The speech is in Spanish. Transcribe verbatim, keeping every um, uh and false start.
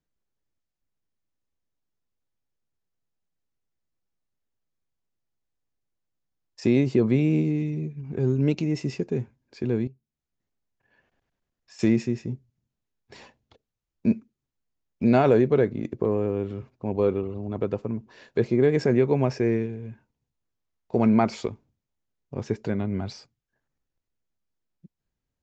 Sí, yo vi el Mickey diecisiete, sí lo vi. Sí, sí, sí. N- No, lo vi por aquí, por, como por una plataforma. Pero es que creo que salió como hace, como en marzo, o se estrenó en marzo.